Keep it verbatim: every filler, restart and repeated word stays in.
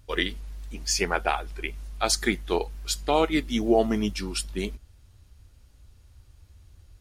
Poi, insieme ad altri, ha scritto "Storie di uomini giusti".